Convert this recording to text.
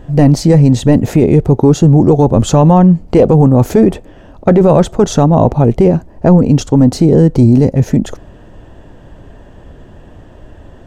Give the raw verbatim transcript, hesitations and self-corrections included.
Nancy og hendes mand ferie på godset Mullerup om sommeren, der hvor hun var født, og det var også på et sommerophold der, at hun instrumenterede dele af fynsk.